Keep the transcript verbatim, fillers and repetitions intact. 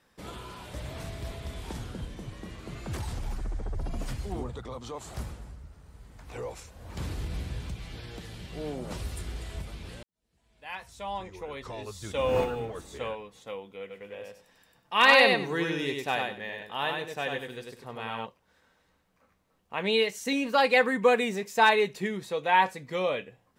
Ooh. Work the gloves off. They're off. Ooh. That song choice is so, so, so good for this. I am really excited, man. I'm excited for this to come out. I mean, it seems like everybody's excited too, so that's good.